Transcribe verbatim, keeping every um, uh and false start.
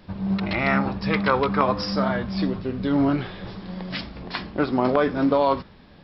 And we'll take a look outside, see what they're doing. There's my lightning dog.